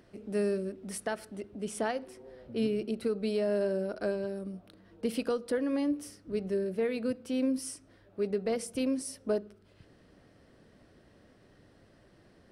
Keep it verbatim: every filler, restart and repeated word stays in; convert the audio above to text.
The, the staff decide it, it will be a, a difficult tournament with the very good teams, with the best teams, but